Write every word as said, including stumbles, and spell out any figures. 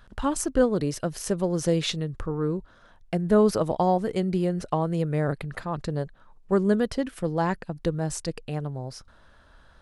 The possibilities of civilization in Peru and those of all the Indians on the American continent were limited for lack of domestic animals.